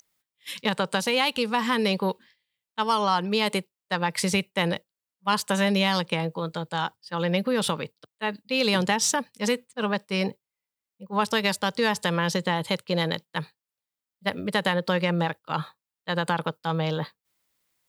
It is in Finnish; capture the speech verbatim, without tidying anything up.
Ja tota, se jäikin vähän niin kuin tavallaan mietittäväksi sitten vasta sen jälkeen, kun tota, se oli niin kuin jo sovittu. Tämä diili on tässä ja sitten ruvettiin niin kuin vasta oikeastaan työstämään sitä, että hetkinen, että mitä, mitä tämä nyt oikein merkkaa, tätä tarkoittaa meille.